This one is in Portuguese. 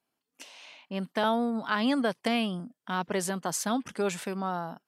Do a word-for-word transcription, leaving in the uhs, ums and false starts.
Então, ainda tem a apresentação, porque hoje foi uma